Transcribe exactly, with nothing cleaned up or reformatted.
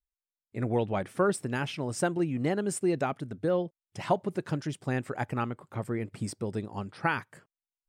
In a worldwide first, the National Assembly unanimously adopted the bill to help with the country's plan for economic recovery and peace building on track.